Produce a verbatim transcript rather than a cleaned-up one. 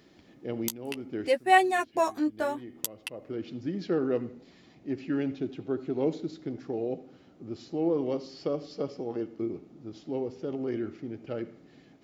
And we know that there's across populations. These are, um, if you're into tuberculosis control, the slow, the slow acetylator phenotype